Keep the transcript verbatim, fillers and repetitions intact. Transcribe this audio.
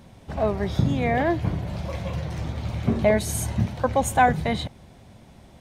Over here, there's purple starfish.